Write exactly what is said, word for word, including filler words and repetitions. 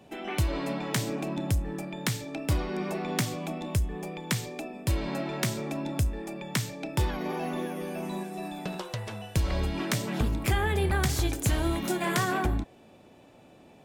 光のしつくな